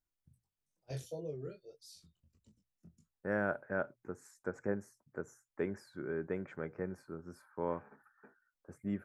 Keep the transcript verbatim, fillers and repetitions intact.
I follow rivers. Ja, ja, das, das kennst, das denkst du, äh, denk ich mal, kennst du. Das ist vor, das lief